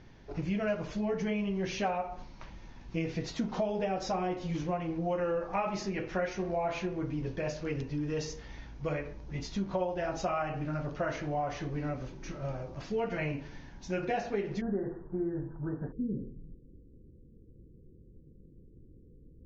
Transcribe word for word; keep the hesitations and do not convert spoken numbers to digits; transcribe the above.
If you don't have a floor drain in your shop, if it's too cold outside to use running water, obviously a pressure washer would be the best way to do this, but it's too cold outside, we don't have a pressure washer, we don't have a, uh, a floor drain, so the best way to do this is with a sieve.